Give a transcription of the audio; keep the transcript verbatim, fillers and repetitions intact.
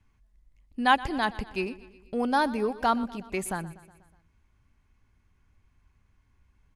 ਨੱਠ-ਨੱਠ ਕੇ ਉਹਨਾਂ ਦਿਓ ਕੰਮ ਕੀਤੇ ਸਨ.